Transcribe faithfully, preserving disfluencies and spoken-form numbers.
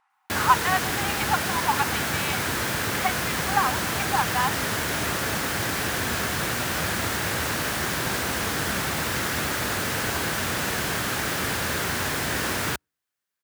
ก่อนหน้านี้ไม่ได้คิดว่าตัวปกติดีใช่จริงหรือเปล่าคิดแบบนั้น